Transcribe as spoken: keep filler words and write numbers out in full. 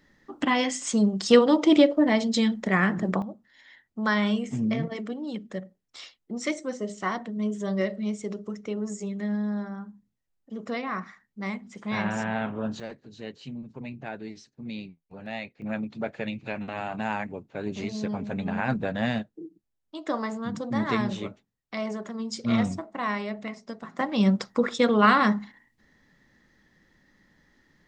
Uma praia, assim, que eu não teria coragem de entrar, tá bom? Mas ela Hum. é bonita. Não sei se você sabe, mas Angra é conhecido por ter usina nuclear, né? Você conhece? Ah, Bruno, já, já tinha comentado isso comigo, né? Que não é muito bacana entrar na, na água por causa disso, é Uhum. contaminada, né? Então, mas não é toda a Entendi. água. É exatamente essa Hum. praia perto do apartamento. Porque lá